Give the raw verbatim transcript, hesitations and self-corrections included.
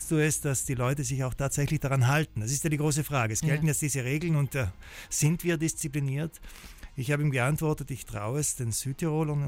du es, dass die Leute sich auch tatsächlich daran halten? Das ist ja die große Frage. Es gelten ja. jetzt diese Regeln und äh, sind wir diszipliniert? Ich habe ihm geantwortet, ich traue es den Südtirolern